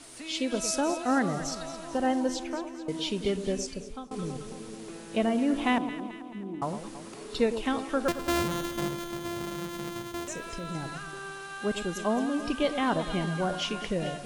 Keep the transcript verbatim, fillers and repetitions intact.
She was so earnest that I mistrusted she did this to pump me, and I knew how now to account for her visit to him, which was only to get out of him what she could.